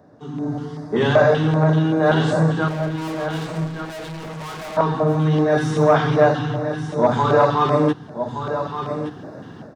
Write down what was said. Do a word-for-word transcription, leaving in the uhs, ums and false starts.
يا أيها الناس خلقكم من نفس واحدة وخلق